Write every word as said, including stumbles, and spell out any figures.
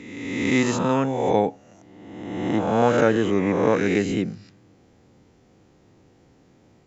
is known for more charges will be brought against him